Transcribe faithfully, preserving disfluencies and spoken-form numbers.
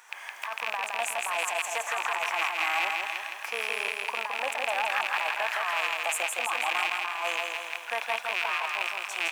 ถ้าคุณบาสไม่สบายใจที่จะทำอะไรขนาดนั้นคือคุณบาสไม่จำเป็นต้องทำอะไรเพื่อใครแต่สิ่งที่หมอแนะนำไปเพื่อที่ให้คุณบาสมีชีวิต